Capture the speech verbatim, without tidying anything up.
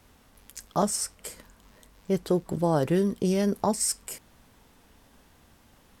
Ask. Jeg tok varen i en ask.